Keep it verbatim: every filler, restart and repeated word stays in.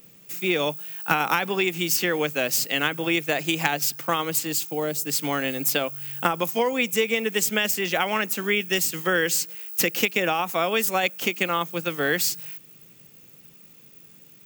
feel, uh, I believe he's here with us, and I believe that he has promises for us this morning. And so uh, before we dig into this message, I wanted to read this verse to kick it off. I always like kicking off with a verse.